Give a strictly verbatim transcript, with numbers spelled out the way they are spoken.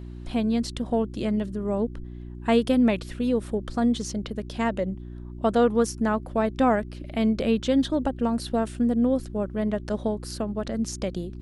pinions to hold the end of the rope, I again made three or four plunges into the cabin, although it was now quite dark, and a gentle but long swell from the northward rendered the hulk somewhat unsteady.